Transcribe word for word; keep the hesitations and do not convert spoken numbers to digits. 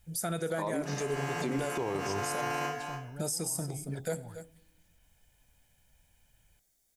Sana da ben Abi, yardımcı olurum bu konuda. Temiz doğru. Nasılsın bu konuda?